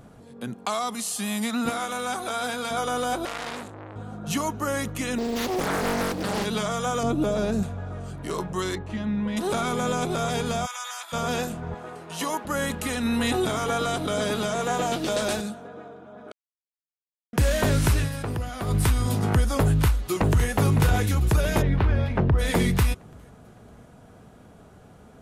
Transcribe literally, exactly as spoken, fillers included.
And I'll be singing la la la la la la la la. You're breaking la la la la. You're breaking me la la la la la la la. You're breaking me la la la la la la la la. Dancing around to the rhythm, the rhythm that you play when you break it.